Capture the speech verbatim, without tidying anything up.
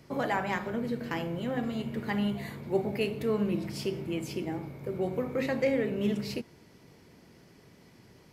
বলে আমি এখনও কিছু খাইনি, আমি একটুখানি গোপুকে একটু মিল্কশেক দিয়েছিলাম। তো গোপুর প্রসাদের ওই মিল্কশেক